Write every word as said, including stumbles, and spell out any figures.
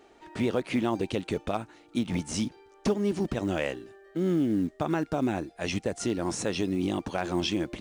Puis reculant de quelques pas, il lui dit « Tournez-vous, Père Noël. »« Hum, pas mal, pas mal, ajouta-t-il en s'agenouillant pour arranger un pli